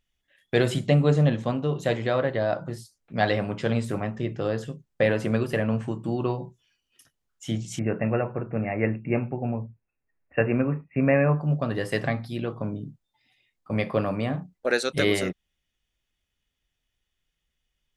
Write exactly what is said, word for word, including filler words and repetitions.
Pero sí tengo eso en el fondo, o sea, yo ya ahora ya pues me alejé mucho del instrumento y todo eso, pero sí me gustaría en un futuro, si, si yo tengo la oportunidad y el tiempo como, o sea, sí me, gus- sí me veo como cuando ya esté tranquilo con mi, con mi economía. Por eso te gusta. eh,